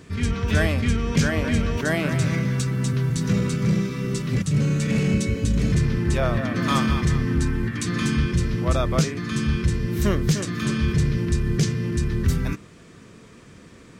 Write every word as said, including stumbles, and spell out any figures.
Dream, dream, dream. Yo, uh, what up, buddy?